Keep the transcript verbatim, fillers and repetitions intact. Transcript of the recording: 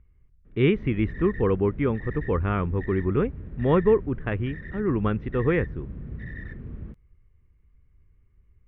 এই ছিৰিজটোৰ পৰৱৰ্তী অংশটো পঢ়া আৰম্ভ কৰিবলৈ মই বৰ উৎসাহী আৰু ৰোমাঞ্চিত হৈ আছোঁ!